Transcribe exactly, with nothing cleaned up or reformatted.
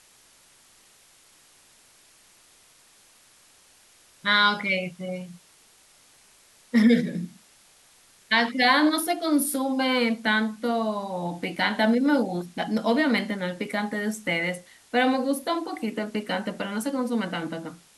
Ah, ok, sí. Acá no se consume tanto picante, a mí me gusta, no, obviamente no el picante de ustedes, pero me gusta un poquito el picante, pero no se consume tanto acá.